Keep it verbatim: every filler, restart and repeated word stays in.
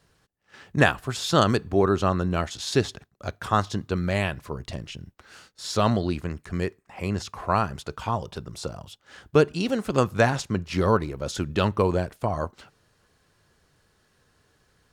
Now, for some, it borders on the narcissistic, a constant demand for attention. Some will even commit heinous crimes to call it to themselves. But even for the vast majority of us who don't go that far,